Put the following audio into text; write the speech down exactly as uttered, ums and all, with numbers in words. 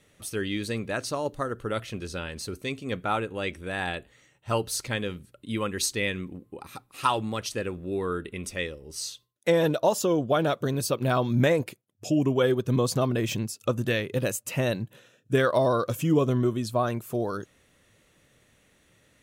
they're using, that's all part of production design. So thinking about it like that helps kind of you understand how much that award entails. And also, why not bring this up now? Mank pulled away with the most nominations of the day. It has ten. There are a few other movies vying for